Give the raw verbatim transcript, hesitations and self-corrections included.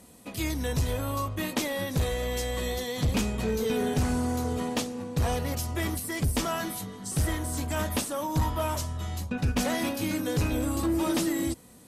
In a new beginning, yeah. And it's been six months since he got sober, taking a new position.